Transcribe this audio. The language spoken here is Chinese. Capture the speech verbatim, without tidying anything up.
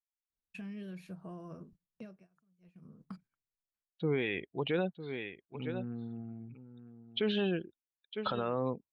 生日的时候要给他送些什么吗？对，我觉得，对，我觉得，嗯，嗯，就是就是可能。